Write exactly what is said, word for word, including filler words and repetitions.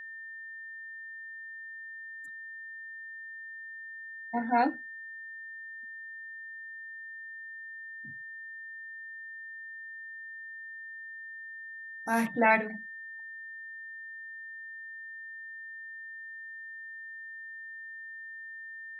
Ajá. Ah, claro.